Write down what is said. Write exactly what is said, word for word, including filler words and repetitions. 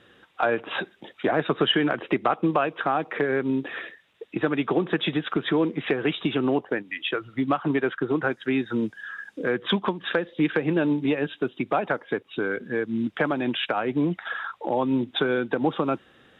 als, wie heißt das so schön, als Debattenbeitrag. Ähm, ich sage mal, die grundsätzliche Diskussion ist ja richtig und notwendig. Also wie machen wir das Gesundheitswesen äh, zukunftsfest? Wie verhindern wir es, dass die Beitragssätze ähm, permanent steigen? Und äh, da muss man natürlich